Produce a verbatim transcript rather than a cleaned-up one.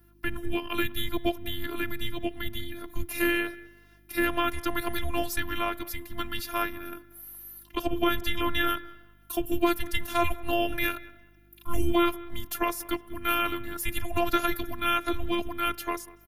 เป็นห่วงอะไรดีก็บอกดีอะไรไม่ดีก็บอกไม่ดีนะครับคือแคร์แคร์มาที่จะไม่ทำให้ลูกน้องเสียเวลากับสิ่งที่มันไม่ใช่นะแล้วเขาบอกว่าจริงๆแล้วเนี่ยเขาพูดว่าจริงๆถ้าลูกน้องเนี่ยรู้ว่ามี trust กับหัวหน้าแล้วเนี่ยสิ่งที่ลูกน้องจะให้กับหัวหน้าถ้ารู้ว่าหัวหน้า trust